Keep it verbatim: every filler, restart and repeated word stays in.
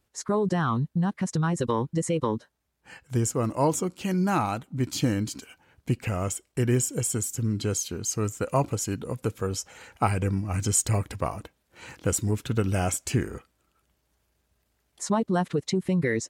Scroll down, not customizable, disabled. This one also cannot be changed because it is a system gesture. So it's the opposite of the first item I just talked about. Let's move to the last two. Swipe left with two fingers,